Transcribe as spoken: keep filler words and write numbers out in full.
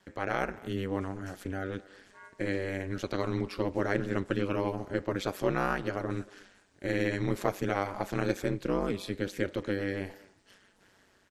parar y bueno, al final eh, nos atacaron mucho por ahí, nos dieron peligro eh, por esa zona, llegaron eh, muy fácil a, a zonas de centro y sí que es cierto que